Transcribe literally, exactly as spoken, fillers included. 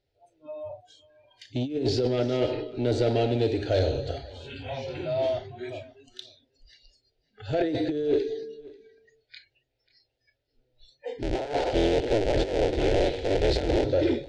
ये जमाना न जमाने ने दिखाया होता। हर एक होता है।